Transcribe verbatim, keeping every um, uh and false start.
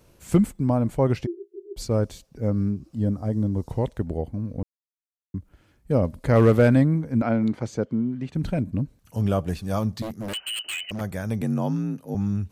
fünften Mal im Folge steht die Website ähm, ihren eigenen Rekord gebrochen. Und ja, Caravaning in allen Facetten liegt im Trend, ne? Unglaublich, ja. Und die immer gerne genommen, um